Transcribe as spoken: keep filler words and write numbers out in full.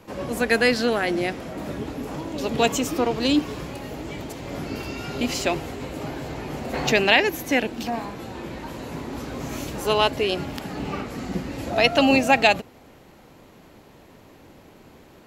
Загадай желание. Заплати сто рублей. И все. Что, нравятся тебе рыбки? Да. Золотые. Поэтому и загадывай.